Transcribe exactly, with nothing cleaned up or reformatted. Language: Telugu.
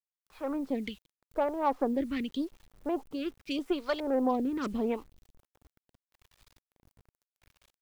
క్షమించండి, కానీ ఆ సందర్భానికి మీకు కేక్ చేసి ఇవ్వలేనేమో అని నా భయం.